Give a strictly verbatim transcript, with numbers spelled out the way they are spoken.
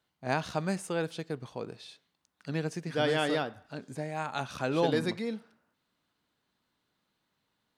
היה חמישה עשר אלף שקל בחודש. אני רציתי חמישה עשר... זה היה היעד. זה היה החלום. של איזה גיל?